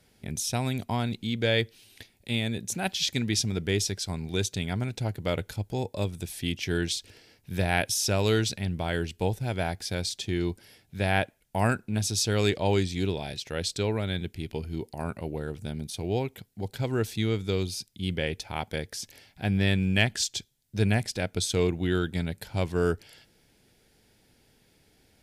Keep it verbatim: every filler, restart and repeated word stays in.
and selling on eBay. And it's not just going to be some of the basics on listing. I'm going to talk about a couple of the features that sellers and buyers both have access to that aren't necessarily always utilized, or I still run into people who aren't aware of them. And so we'll we'll cover a few of those eBay topics. And then next the next episode, we're going to cover